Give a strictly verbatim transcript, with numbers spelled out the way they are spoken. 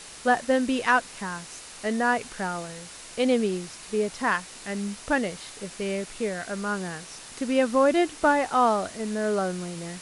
Let them be outcasts and night prowlers, enemies to be attacked and punished if they appear among us, to be avoided by all in their loneliness.